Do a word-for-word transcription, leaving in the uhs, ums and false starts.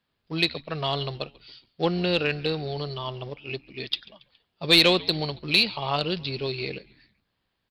புள்ளிக்கு அப்புறம் நாலு நம்பர் ஒன்று ரெண்டு மூணு நாலு நம்பர் சொல்லி புள்ளி வச்சுக்கலாம். அப்போ இருபத்தி மூணு புள்ளி ஆறு ஜீரோ ஏழு.